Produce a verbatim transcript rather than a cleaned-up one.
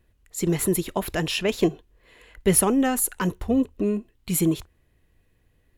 Sie messen sich oft an Schwächen, besonders an Punkten, die sie nicht